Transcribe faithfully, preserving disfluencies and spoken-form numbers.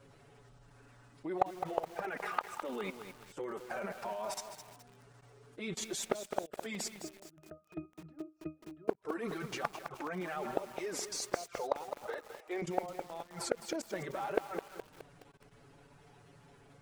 We want a more Pentecostally sort of Pentecost. Each special feast do a pretty good job of bringing out what is special out of it into our minds. Just think about it.